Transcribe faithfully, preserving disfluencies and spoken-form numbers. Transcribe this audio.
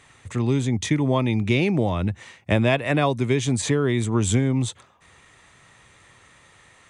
after losing two to one in game one, and that N L Division Series resumes